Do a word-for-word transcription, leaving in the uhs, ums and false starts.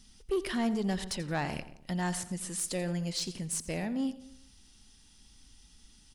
Be kind enough to write and ask Missus Sterling if she can spare me.